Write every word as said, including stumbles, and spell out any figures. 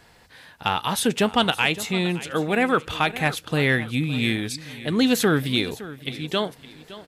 Uh, also, jump onto also iTunes jump on or whatever podcast player you use and leave us a review. If you don't